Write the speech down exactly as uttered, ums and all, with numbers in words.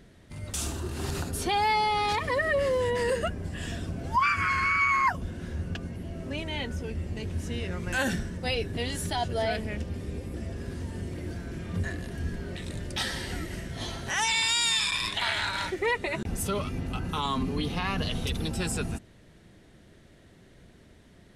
Lean in so they can see you. Uh, Wait, there's a stoplight. Right here. So, um, we had a hypnotist at the